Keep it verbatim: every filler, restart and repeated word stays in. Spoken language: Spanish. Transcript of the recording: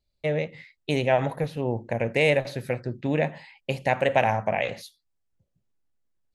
nieve y digamos que su carretera, su infraestructura está preparada para eso.